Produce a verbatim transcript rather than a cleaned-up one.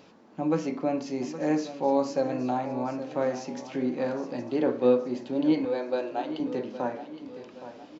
Number sequence is S four seven nine one five six three L and date of birth is twenty eight November nineteen thirty five.